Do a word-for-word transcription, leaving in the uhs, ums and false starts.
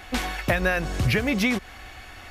And then Jimmy G